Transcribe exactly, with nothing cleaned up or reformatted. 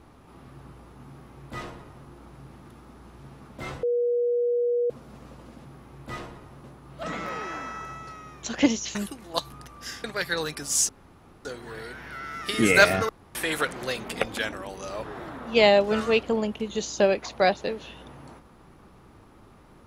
Look at his face. And my Link is so great. He's yeah. definitely my favorite Link in general, though. Yeah, Wind Waker Link is just so expressive.